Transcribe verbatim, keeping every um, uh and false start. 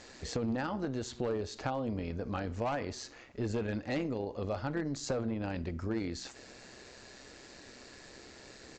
So now the display is telling me that my vise is at an angle of one hundred seventy-nine degrees.